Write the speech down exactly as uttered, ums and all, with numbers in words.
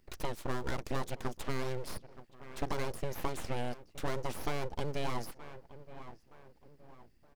from archaeological times to the nineteenth century to understand India's